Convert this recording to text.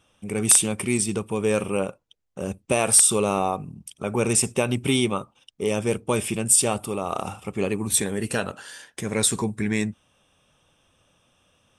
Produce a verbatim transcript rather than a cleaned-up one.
in gravissima crisi dopo aver eh, perso la, la guerra di sette anni prima e aver poi finanziato la, proprio la rivoluzione americana, che avrà il suo compimento